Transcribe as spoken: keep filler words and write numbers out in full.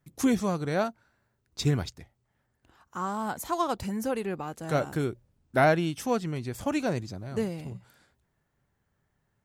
이후에 수확을 해야 제일 맛있대. 아, 사과가 된 서리를 맞아야. 그러니까 그 날이 추워지면 이제 서리가 내리잖아요. 네.